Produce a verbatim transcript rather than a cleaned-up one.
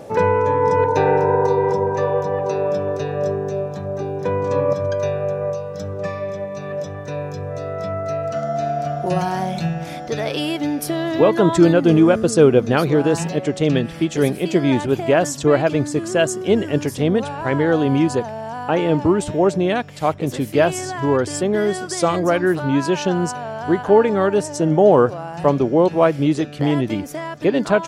Welcome to another new episode of Now Hear This Entertainment, featuring interviews with guests who are having success in entertainment, primarily music. I am Bruce Wozniak, talking to guests who are singers, songwriters, musicians, recording artists, and more from the worldwide music community. Get in touch